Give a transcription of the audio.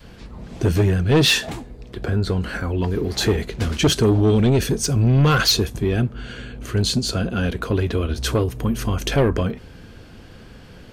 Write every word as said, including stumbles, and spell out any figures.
The V M is, depends on how long it will take. Now, just a warning, if it's a massive V M, for instance, I, I had a colleague who had a twelve point five terabyte